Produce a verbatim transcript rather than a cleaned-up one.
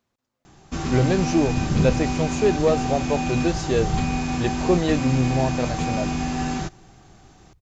Le même jour, la section suédoise remporte deux sièges, les premiers du mouvement international.